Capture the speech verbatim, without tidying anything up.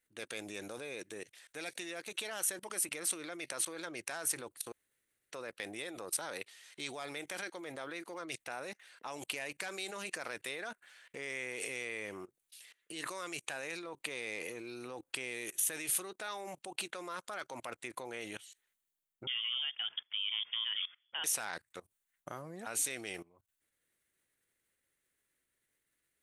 dependiendo de, de, de la actividad que quieras hacer, porque si quieres subir la mitad, subes la mitad, si lo subes, dependiendo, ¿sabes? Igualmente es recomendable ir con amistades, aunque hay caminos y carreteras, eh, eh, ir con amistades lo que, lo que se disfruta un poquito más para compartir con ellos. Exacto, Ah, mira. así mismo.